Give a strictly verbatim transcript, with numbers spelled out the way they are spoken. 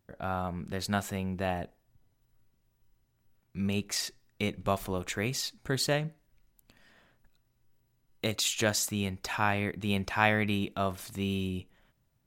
Um, there's nothing that makes it Buffalo Trace per se. It's just the entire the entirety of the